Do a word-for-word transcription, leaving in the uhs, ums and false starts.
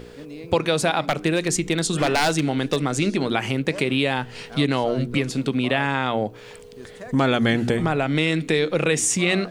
Porque, o sea, a partir de que sí tiene sus baladas y momentos más íntimos, la gente quería, you know, un Pienso en tu mirada o... Malamente. Malamente. Recién